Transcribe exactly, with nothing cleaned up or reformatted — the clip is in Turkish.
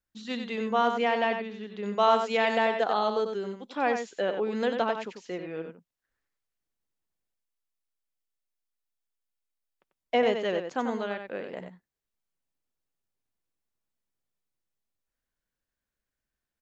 Üzüldüğüm, bazı yerlerde üzüldüğüm, bazı yerlerde ağladığım bu tarz, eee, oyunları daha çok seviyorum. Evet, evet, tam olarak öyle.